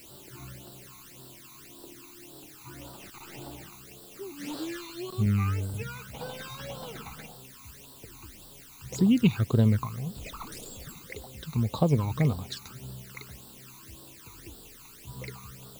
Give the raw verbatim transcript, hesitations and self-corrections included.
うん。次でひゃくれんめかな？ちょっともう数がわかんなくなっちゃった。